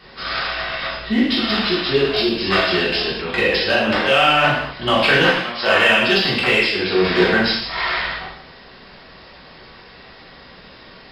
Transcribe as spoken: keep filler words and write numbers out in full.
Okay, so that one's done. And I'll turn this upside down just in case there's a little difference.